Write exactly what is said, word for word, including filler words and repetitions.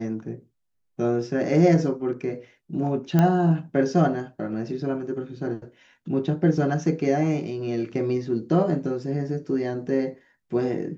Entonces, es eso, porque muchas personas, para no decir solamente profesores, muchas personas se quedan en, en el que me insultó, entonces ese estudiante, pues,